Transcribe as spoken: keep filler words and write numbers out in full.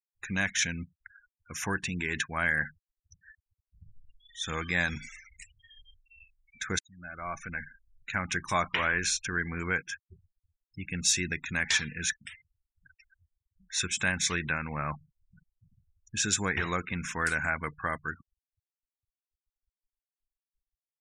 connection of fourteen gauge wire. So again, twisting that off in a counterclockwise to remove it, you can see the connection is substantially done well. This is what you're looking for to have a proper